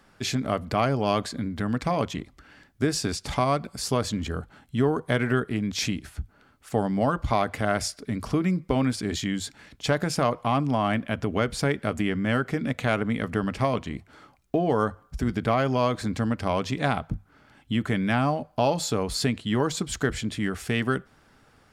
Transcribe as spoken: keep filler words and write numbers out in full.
of Dialogues in Dermatology. This is Todd Schlesinger, your editor-in-chief. For more podcasts, including bonus issues, check us out online at the website of the American Academy of Dermatology or through the Dialogues in Dermatology app. You can now also sync your subscription to your favorite